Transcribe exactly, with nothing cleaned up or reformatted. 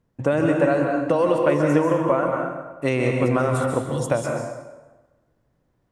Entonces, literal, todos los países de Europa, eh, pues mandan sus propuestas.